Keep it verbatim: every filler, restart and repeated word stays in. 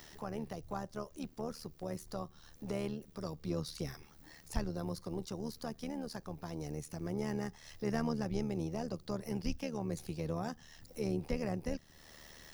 cuarenta y cuatro y por supuesto del propio SIAM. Saludamos con mucho gusto a quienes nos acompañan esta mañana. Le damos la bienvenida al doctor Enrique Gómez Figueroa, eh, integrante